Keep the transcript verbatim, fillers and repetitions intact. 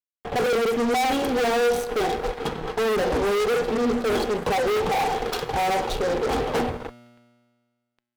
But it was money well spent on the greatest resources that we have, our children.